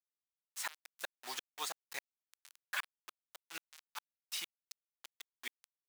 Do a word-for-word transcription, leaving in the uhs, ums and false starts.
사실상 무정부 상태